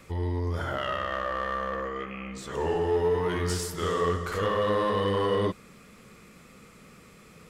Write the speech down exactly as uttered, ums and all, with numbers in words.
All hands hoist the cup.